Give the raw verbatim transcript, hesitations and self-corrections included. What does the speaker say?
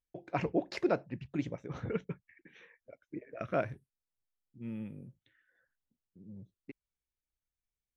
おあの大きくなってびっくりしますよ。はい。うん。うん